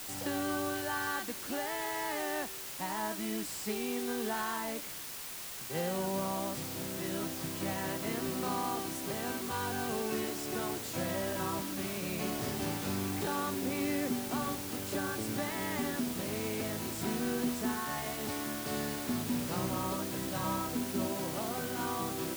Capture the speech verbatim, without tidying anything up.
Still I declare, have you seen the like? Their walls built to cannonballs, their motto is don't tread on me. Come here, Uncle John's band, play into the tide. Come on along, go along,